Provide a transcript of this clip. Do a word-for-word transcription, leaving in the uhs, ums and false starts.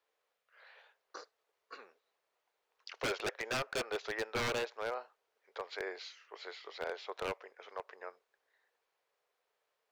Pues la clínica donde estoy yendo ahora es nueva, entonces, pues es, o sea, es otra opinión, es una opinión